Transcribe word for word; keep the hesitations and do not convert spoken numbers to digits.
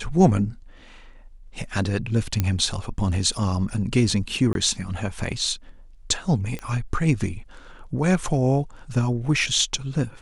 woman," he added, lifting himself upon his arm and gazing curiously on her face, "tell me, I pray thee, wherefore thou wishest to live?"